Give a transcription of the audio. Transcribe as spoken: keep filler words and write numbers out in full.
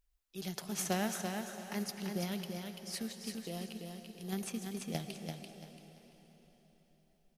Il a trois sœurs, Anne Spielberg, Sue Spielberg et Nancy Spielberg.